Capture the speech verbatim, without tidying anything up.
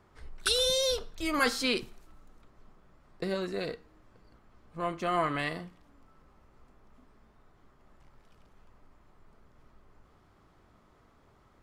Eee! Give me my shit. The hell is that? From John, man.